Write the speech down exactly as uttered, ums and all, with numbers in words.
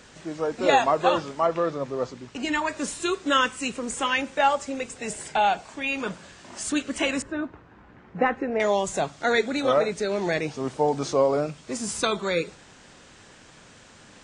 It's right there. Yeah. My version, oh. my version of the recipe. You know what? The soup Nazi from Seinfeld, he makes this uh, cream of sweet potato soup. That's in there also. All right, what do you all want right. me to do? I'm ready. So we fold this all in. This is so great.